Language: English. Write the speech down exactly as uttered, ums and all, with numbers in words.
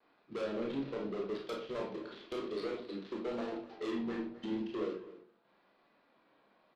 The energy from the destruction of the crystal results in supermass element being killed.